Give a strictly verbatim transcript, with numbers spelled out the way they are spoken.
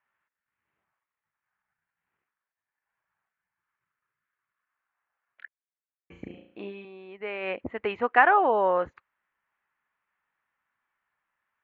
Sí. ¿Y de, se te hizo caro o